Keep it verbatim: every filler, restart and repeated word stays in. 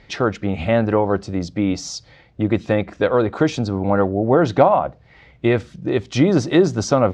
church being handed over to these beasts, you could think the early Christians would wonder, well, where's God? If, if Jesus is the Son of